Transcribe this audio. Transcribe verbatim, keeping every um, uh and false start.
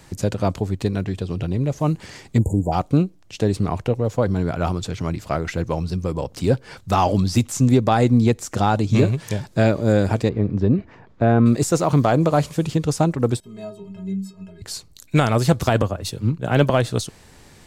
et cetera profitiert natürlich das Unternehmen davon. Im Privaten stelle ich es mir auch darüber vor. Ich meine, wir alle haben uns ja schon mal die Frage gestellt, warum sind wir überhaupt hier? Warum sitzen wir beiden jetzt gerade hier? Mhm, ja. Äh, äh, hat ja irgendeinen Sinn. Ähm, ist das auch in beiden Bereichen für dich interessant oder bist du mehr so unternehmens unterwegs? Nein, also ich habe drei Bereiche. Mhm. Der eine Bereich, was du